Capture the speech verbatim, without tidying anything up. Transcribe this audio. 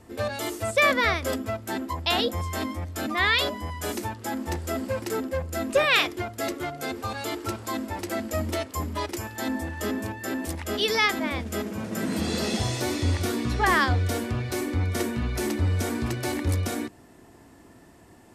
seven, eight, nine, ten, eleven, twelve.